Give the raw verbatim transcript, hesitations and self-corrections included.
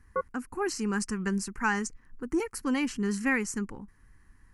Of course you must have been surprised, but the explanation is very simple.